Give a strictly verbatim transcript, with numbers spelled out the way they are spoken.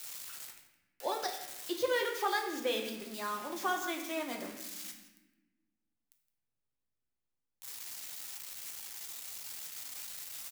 Onu da iki bölüm falan izleyebildim ya. Onu fazla izleyemedim.